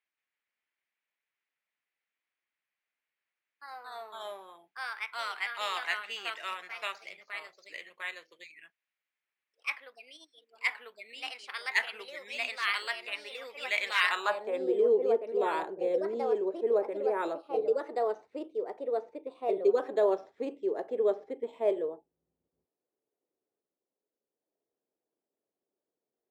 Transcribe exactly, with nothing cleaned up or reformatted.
آه، آه أكيد، آه أكيد، آه آه أكيد، نخاف آه نخاف لإنه عيلة نخاف صغيرة. لإنه عيلة صغيرة. أكله جميل والله، أكله لأ إن شاء جميل الله وأكله تعمليه جميل، لأ إن شاء وبيطلع الله جميل بتعمليه وحلوة لأ إن شاء الله تعمليه بتعمليه وبيطلع جميل وحلوة تعمليه على طول. أنتِ واخدة وصفتي وأكيد وصفتي أنتِ حلوة. واخدة وصفتي وأكيد وصفتي حلوة.